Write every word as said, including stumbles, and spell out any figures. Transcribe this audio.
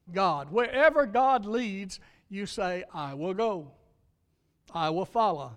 God. Wherever God leads, you say, I will go. I will follow.